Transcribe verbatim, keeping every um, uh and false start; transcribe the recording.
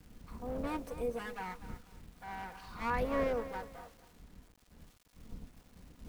opponent is at a, a higher level.